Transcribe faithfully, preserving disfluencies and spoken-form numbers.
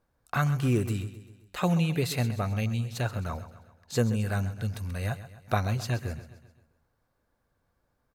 आं गियो दि थावनि बेसेन बांनायनि जाहोनाव जोंनि रां दोनथुमनाया बाङाइ जागोन।